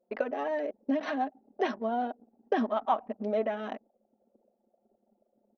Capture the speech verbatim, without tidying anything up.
ก็ได้นะคะ แต่ว่า แต่ว่าออกจากนี่ไม่ได้